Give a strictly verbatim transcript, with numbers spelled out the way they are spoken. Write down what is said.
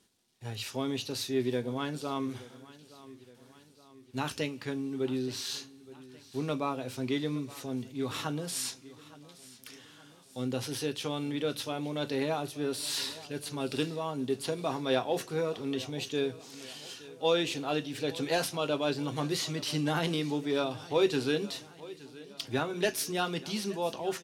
Ja, ich freue mich, dass wir wieder gemeinsam nachdenken können über dieses wunderbare Evangelium von Johannes. Und das ist jetzt schon wieder zwei Monate her, als wir das letzte Mal drin waren. Im Dezember haben wir ja aufgehört und ich möchte euch und alle, die vielleicht zum ersten Mal dabei sind, noch mal ein bisschen mit hineinnehmen, wo wir heute sind. Wir haben im letzten Jahr mit diesem Wort aufgehört.